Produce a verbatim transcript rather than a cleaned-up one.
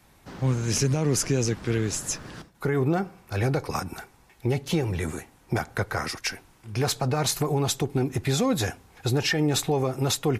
Если на русский язык перевести. Крыўдна, але дакладна. Някемлівы, мякка кажучы. Для спадарства ў наступным эпізодзе значэнне слова настолькі